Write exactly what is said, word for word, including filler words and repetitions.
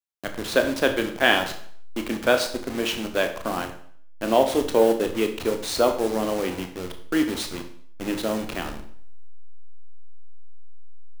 After sentence had been passed, he confessed the commission of that crime and also told that he had killed several runaway Negroes previously in his own county.